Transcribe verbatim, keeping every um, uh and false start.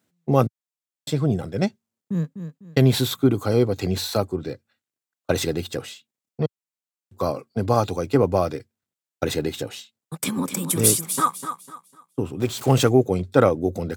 まあ、シンフォニーなんでね。うんうんうん。テニススクール通えばテニスサークルで彼氏ができちゃうし。ね。とか、ね、バーとか行けばバーで彼氏ができちゃうし。モテモテ女子だな。そうそう。で、既婚者合コン行ったら合コンで